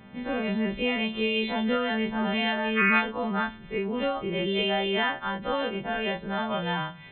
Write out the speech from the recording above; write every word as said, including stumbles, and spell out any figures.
Eso se tiene que ir guiando de esa manera, va a ir un marco más seguro y de legalidad a todo lo que está relacionado con la